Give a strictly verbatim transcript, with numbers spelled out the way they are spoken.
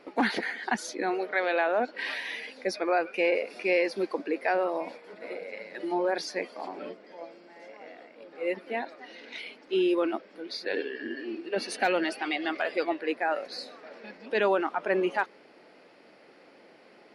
ha sido muy revelador, que es verdad que, que es muy complicado eh, moverse con, con eh, invidencias. Y bueno, pues el, los escalones también me han parecido complicados. Pero bueno, aprendizaje.